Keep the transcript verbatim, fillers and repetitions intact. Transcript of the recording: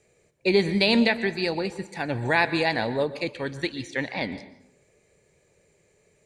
It is named after the oasis town of Rabyanah located towards the eastern end.